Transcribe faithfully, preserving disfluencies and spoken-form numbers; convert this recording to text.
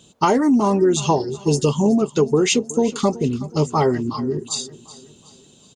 Ironmongers Hall is the home of the Worshipful Company of Ironmongers.